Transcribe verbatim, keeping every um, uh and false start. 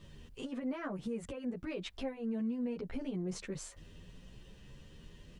Even now he has gained the bridge, carrying your new maid Apillion, mistress.